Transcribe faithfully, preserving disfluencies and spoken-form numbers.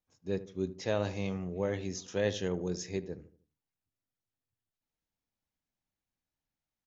that would tell him where his treasure was hidden.